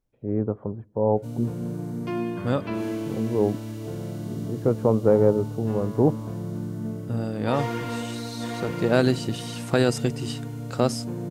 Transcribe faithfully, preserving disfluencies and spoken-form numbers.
okay, davon sich behaupten. Ja. Also, ich würde schon sehr gerne tun, weil du. Äh, ja, ich sag dir ehrlich, ich feiere es richtig krass.